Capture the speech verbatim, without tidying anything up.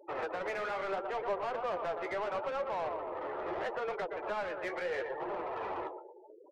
Se termina una relación con Marcos, así que bueno, pero como esto nunca se sabe, siempre